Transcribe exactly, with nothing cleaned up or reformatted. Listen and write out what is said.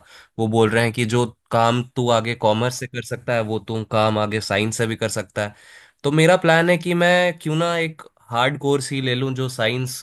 वो बोल रहे हैं कि जो काम तू आगे कॉमर्स से कर सकता है वो तू काम आगे साइंस से भी कर सकता है। तो मेरा प्लान है कि मैं क्यों ना एक हार्ड कोर्स ही ले लूं जो साइंस